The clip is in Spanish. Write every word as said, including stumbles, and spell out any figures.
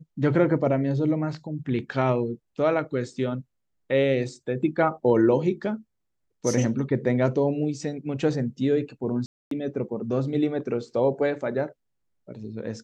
Yo creo que para mí eso es lo más complicado, toda la cuestión eh, estética o lógica, por Sí, ejemplo, que tenga todo muy sen- mucho sentido y que por un centímetro, por dos milímetros, todo puede fallar. Parce, eso es